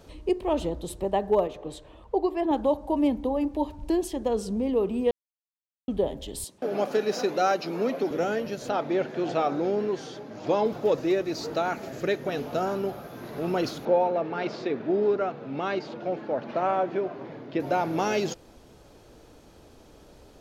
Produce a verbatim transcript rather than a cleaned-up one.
e projetos pedagógicos. O governador comentou a importância das melhorias dos estudantes. Uma felicidade muito grande saber que os alunos vão poder estar frequentando uma escola mais segura, mais confortável, que dá mais